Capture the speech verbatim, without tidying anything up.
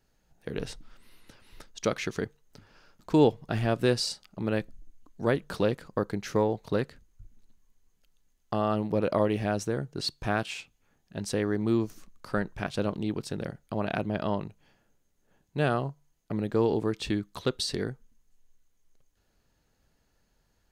There it is. Structure free. Cool. I have this. I'm going to right click or control click on what it already has there, this patch, and say remove current patch. I don't need what's in there. I want to add my own. Now I'm going to go over to clips here.